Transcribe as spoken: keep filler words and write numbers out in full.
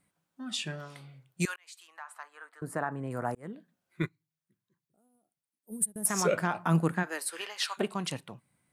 Așa. Ione știind asta, el uitându-se la mine, eu la el. Omul și-a dat seama că a încurcat versurile și a oprit concertul.